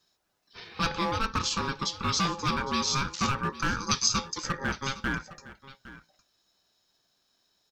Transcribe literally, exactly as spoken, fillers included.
La primera persona que es presenti a la mesa per a votar l'accepti favorablement.